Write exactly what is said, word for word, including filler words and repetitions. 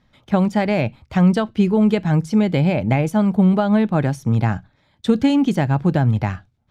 경찰의 당적 비공개 방침에 대해 날선 공방을 벌였습니다. 조태인 기자가 보도합니다.